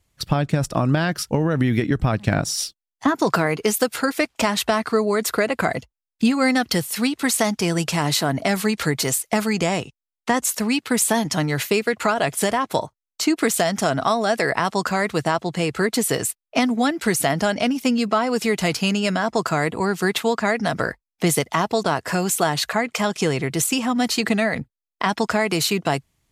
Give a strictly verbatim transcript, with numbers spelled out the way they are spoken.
podcast on Max or wherever you get your podcasts. Apple Card is the perfect cashback rewards credit card. You earn up to three percent daily cash on every purchase every day. That's three percent on your favorite products at Apple, two percent on all other Apple Card with Apple Pay purchases, and one percent on anything you buy with your titanium Apple Card or virtual card number. Visit apple.co slash card calculator to see how much you can earn. Apple Card issued by